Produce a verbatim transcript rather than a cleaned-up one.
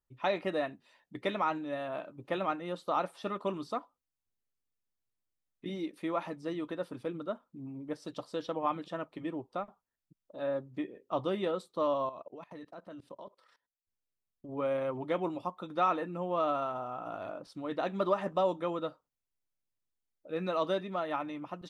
حاجه كده يعني. بيتكلم عن بيتكلم عن ايه يا اسطى؟ عارف شيرلوك هولمز صح؟ في في واحد زيه كده في الفيلم ده، مجسد شخصيه شبهه، عامل شنب كبير وبتاع. آه، ب- قضيه يا اسطى، واحد اتقتل في قطر، و- وجابوا المحقق ده على ان هو اسمه ايه ده، اجمد واحد بقى والجو ده. لان القضيه دي ما يعني ما حدش